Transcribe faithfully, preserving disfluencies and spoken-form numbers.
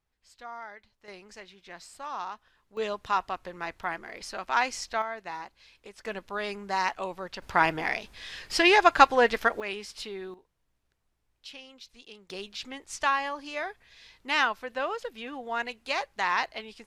starred things, as you just saw, will pop up in my primary. So if I star that, it's going to bring that over to primary. So you have a couple of different ways to change the engagement style here. Now, for those of you who want to get that, and you can